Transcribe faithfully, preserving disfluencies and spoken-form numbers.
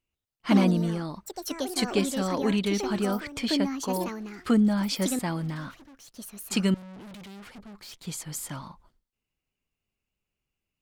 하나님이여, 주께서 우리를 버려 흩으셨고 분노하셨사오나 지금 우리를 회복시키소서.